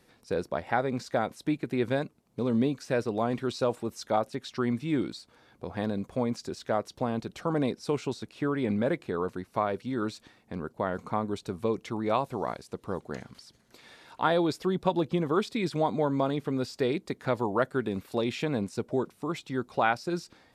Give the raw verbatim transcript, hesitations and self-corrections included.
says by having Scott speak at the event, Miller Meeks has aligned herself with Scott's extreme views. Bohannon points to Scott's plan to terminate Social Security and Medicare every five years and require Congress to vote to reauthorize the programs. Iowa's three public universities want more money from the state to cover record inflation and support first-year classes.